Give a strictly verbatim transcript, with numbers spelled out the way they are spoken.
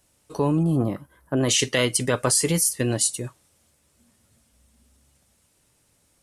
Какого мнения? Она считает тебя посредственностью.